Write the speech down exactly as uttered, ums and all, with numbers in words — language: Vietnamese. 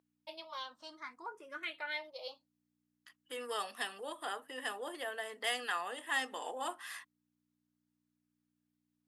Nhưng mà phim Hàn Quốc chị có hay coi không chị? Phim vòng Hàn Quốc hả? Phim Hàn Quốc dạo này đang nổi hai bộ á.